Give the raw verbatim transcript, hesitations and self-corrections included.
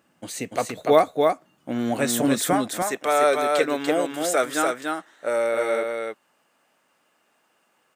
On ne sait pas pourquoi. pourquoi. On reste on sur notre fin. On ne sait pas de quel moment, moment ça vient. Ça vient euh,